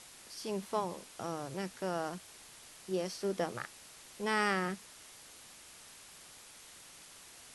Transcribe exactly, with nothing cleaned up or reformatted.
信奉呃那个耶稣的嘛。那